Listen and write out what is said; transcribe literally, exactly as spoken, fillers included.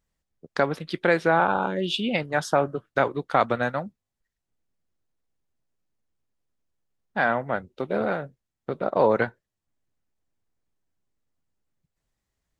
O cabo tem que prezar a higiene, a saúde do, da- do cabo, né? Não? Não, mano, toda, toda hora.